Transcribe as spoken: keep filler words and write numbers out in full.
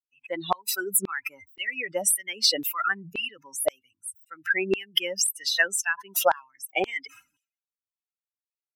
Then Whole Foods Market. They're your destination for unbeatable savings, from premium gifts to show-stopping flowers and